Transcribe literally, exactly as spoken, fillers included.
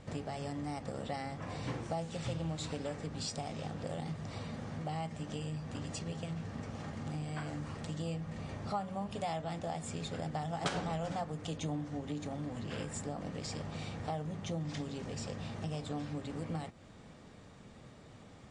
بیان ندارن، بلکه خیلی مشکلات بیشتری هم دارن. بعد دیگه دیگه چی بگم، دیگه خانم‌ها که در بند اسیر شدن، برای اصلا قرار نبود که جمهوری جمهوری اسلامی بشه، قرار بود جمهوری بشه. اگر جمهوری بود مرد